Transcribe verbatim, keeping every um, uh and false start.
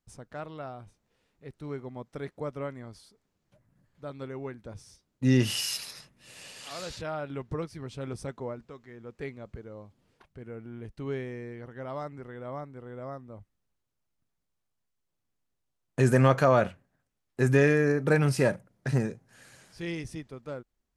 sacarlas, estuve como tres, cuatro años dándole vueltas. Y... ahora ya lo próximo ya lo saco al toque, lo tenga, pero pero le estuve regrabando y regrabando y regrabando. Es de no acabar. Es de renunciar. Sí, sí, total.